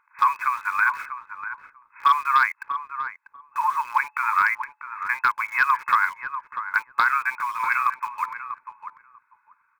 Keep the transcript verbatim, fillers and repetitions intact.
Some choose the left, some the right, some the right. Those who went to the right end up a yellow trail and paddled into the middle of the wood.